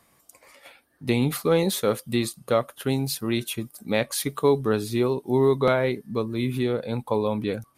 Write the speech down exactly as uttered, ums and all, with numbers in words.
The influence of these doctrines reached Mexico, Brazil, Uruguay, Bolivia, and Colombia.